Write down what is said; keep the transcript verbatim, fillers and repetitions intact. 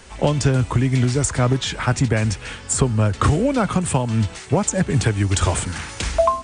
Und äh, Kollegin Lucia Skrbic hat die Band zum äh, Corona-konformen WhatsApp-Interview getroffen.